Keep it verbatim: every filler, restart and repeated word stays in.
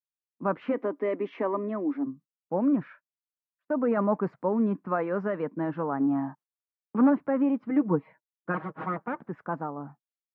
Вообще-то ты обещала мне ужин, помнишь? Чтобы я мог исполнить твое заветное желание. Вновь поверить в любовь. Кажется, так ты сказала.